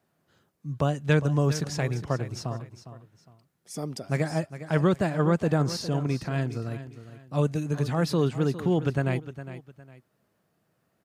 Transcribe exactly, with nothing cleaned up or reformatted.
but they're but the most they're exciting, the most part, exciting of the song. part of the song. Sometimes, like I, like I wrote that, I wrote that down so many times. That like, oh, the, the guitar solo is really cool, but then I, but then I,